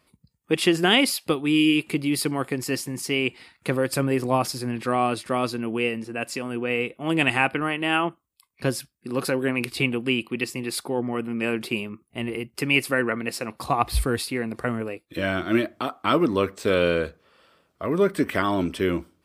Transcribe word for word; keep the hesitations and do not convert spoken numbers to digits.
which is nice, but we could use some more consistency, convert some of these losses into draws, draws into wins, and that's the only way, only going to happen right now, because it looks like we're going to continue to leak. We just need to score more than the other team, and it, to me, it's very reminiscent of Klopp's first year in the Premier League. Yeah, I mean, I, I would look to, I would look to Callum too.